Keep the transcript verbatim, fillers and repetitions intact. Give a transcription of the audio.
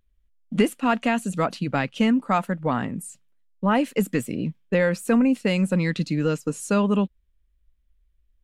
This podcast is brought to you by Kim Crawford Wines. Life is busy. There are so many things on your to-do list with so little